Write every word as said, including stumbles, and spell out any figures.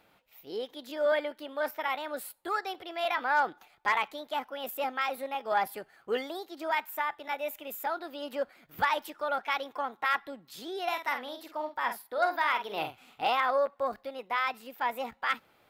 Fique de olho que mostraremos tudo em primeira mão. Para quem quer conhecer mais o negócio, o link de WhatsApp na descrição do vídeo vai te colocar em contato diretamente com o Pastor Wagner. É a oportunidade de fazer parte